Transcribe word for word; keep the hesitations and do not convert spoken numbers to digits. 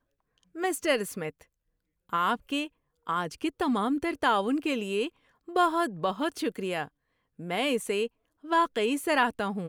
Mister Smith, آپ کے آج کے تمام تر تعاون کے لیے بہت بہت شکریہ۔ میں اسے واقعی سراہتا ہوں!